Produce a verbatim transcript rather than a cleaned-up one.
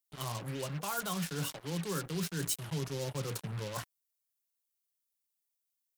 啊，我们班当时好多对儿都是前后桌或者同桌。